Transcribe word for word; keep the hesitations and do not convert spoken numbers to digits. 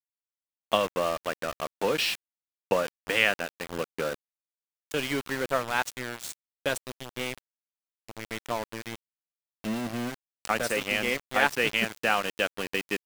of uh, like a, a push, but man, that thing looked good. So do you agree with our last year's best looking game when we made Call of Duty? Mm-hmm. I'd say hands. Game? Yeah. I'd say hands down. It definitely they did